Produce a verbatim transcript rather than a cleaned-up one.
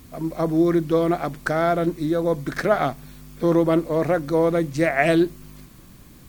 abuuri doona abkaaran iyagoo bikra ah curuban oo raggooda jecel